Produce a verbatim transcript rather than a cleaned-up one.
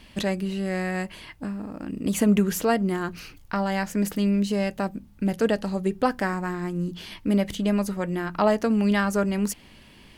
řekl, že uh, nejsem důsledná, ale já si myslím, že ta metoda toho vyplakávání mi nepřijde moc vhodná, ale je to můj názor, nemusí.